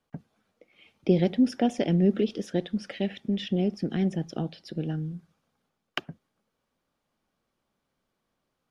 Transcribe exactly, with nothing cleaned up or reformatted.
Die Rettungsgasse ermöglicht es Rettungskräften, schnell zum Einsatzort zu gelangen.